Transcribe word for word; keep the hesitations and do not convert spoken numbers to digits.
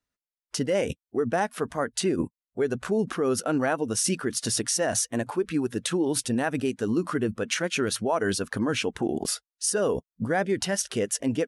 Today, we're back for part two, where the Pool Pros unravel the secrets to success and equip you with the tools to navigate the lucrative but treacherous waters of commercial pools. So, grab your test kits and get